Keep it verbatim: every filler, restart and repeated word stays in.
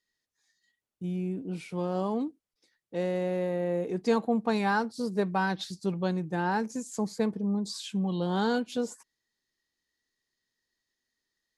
E o João, é, eu tenho acompanhado os debates de urbanidades, são sempre muito estimulantes.